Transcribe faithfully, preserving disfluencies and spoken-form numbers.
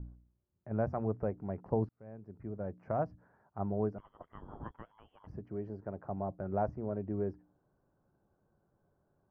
unless I'm with like my close friends and people that I trust, I'm always situation is gonna come up, and last thing you want to do is